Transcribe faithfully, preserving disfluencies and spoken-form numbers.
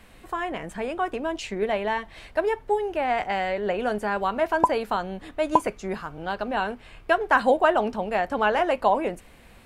finance 係應該點樣處理呢？咁一般嘅誒、呃、理論就係話咩分四份，咩衣食住行啊咁樣，咁但係好鬼籠統嘅，同埋咧你講完。